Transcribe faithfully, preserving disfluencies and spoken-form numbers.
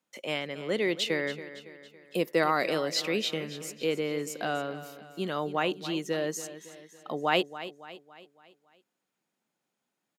And in literature, if there are illustrations, it is of, you know, white Jesus, a white